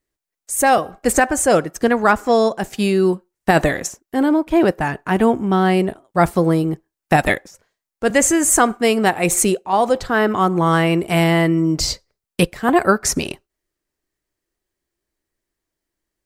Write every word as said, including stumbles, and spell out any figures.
So this episode, it's going to ruffle a few feathers, and I'm okay with that. I don't mind ruffling feathers. But this is something that I see all the time online, and it kind of irks me.